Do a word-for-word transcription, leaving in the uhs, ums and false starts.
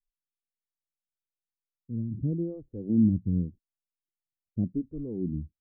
Evangelio según Mateo, capítulo uno.